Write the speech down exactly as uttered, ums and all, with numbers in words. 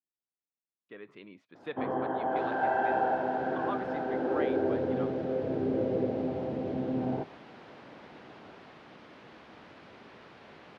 get into any specifics, but do you feel like it's been obviously it's been great, but you know